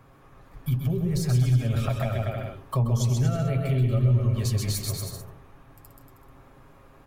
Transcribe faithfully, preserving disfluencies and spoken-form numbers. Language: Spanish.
Y pude salir del jacal como si nada de aquel dolor hubiese visto.